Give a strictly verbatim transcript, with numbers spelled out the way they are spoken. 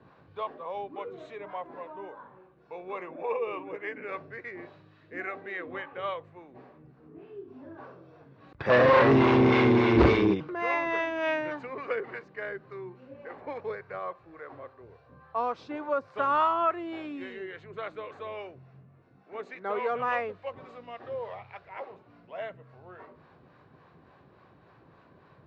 dumped a whole bunch of shit in my front door. But what it was, what it ended up being, it ended up being wet dog food. Petty. Man. The Tuesday bitch came through and put wet dog food at my door. Oh, she was so, salty. Yeah, yeah, yeah. She was like, so, so when she know told your me, lane. What the fuck is this in my door? I, I, I was laughing for real.